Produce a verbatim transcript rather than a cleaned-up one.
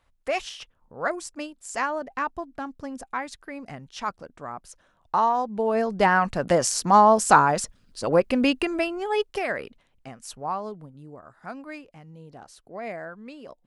fish, roast meat, salad, apple dumplings, ice cream, and chocolate drops, all boiled down to this small size so it can be conveniently carried and swallowed when you are hungry and need a square meal.